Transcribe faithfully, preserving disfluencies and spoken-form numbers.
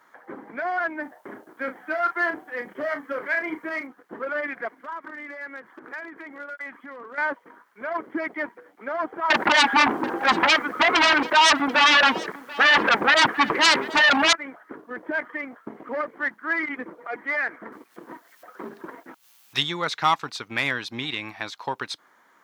non-disturbance in terms of anything related to property damage, anything related to arrest, no tickets, no citations, seven hundred thousand dollars worth of wasted taxpayer money protecting corporate greed again. The U S Conference of Mayors meeting has corporate